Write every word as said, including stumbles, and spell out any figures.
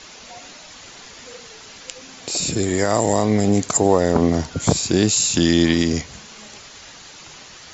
сериал анна николаевна все серии